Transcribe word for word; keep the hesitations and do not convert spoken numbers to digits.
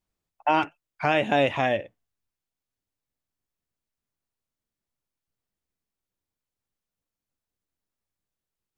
あ、はいはいはい。